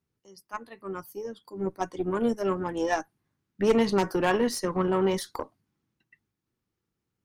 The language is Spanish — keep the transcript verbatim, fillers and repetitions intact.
Están reconocidos como Patrimonio de la Humanidad, bienes naturales según la UNESCO.